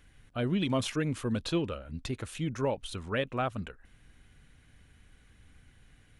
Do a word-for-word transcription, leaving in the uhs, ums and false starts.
I really must ring for Matilda and take a few drops of red lavender.